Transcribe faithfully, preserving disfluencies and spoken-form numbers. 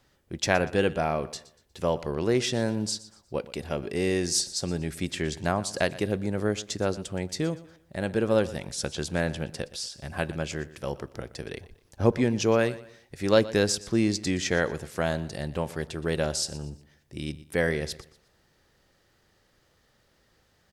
We chat a bit about developer relations, what GitHub is, some of the new features announced at GitHub Universe twenty twenty-two, and a bit of other things such as management tips and how to measure developer productivity. I hope you enjoy. If you like this, please do share it with a friend, and don't forget to rate us in the various